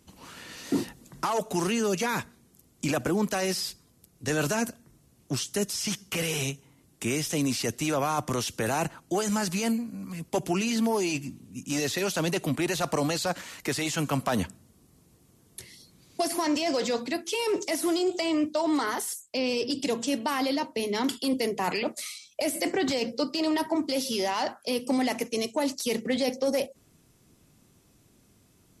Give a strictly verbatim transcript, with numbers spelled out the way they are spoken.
Ha ocurrido ya. Y la pregunta es, ¿de verdad usted sí cree que esta iniciativa va a prosperar, o es más bien populismo y, y deseos también de cumplir esa promesa que se hizo en campaña? Pues Juan Diego, yo creo que es un intento más eh, y creo que vale la pena intentarlo. Este proyecto tiene una complejidad eh, como la que tiene cualquier proyecto de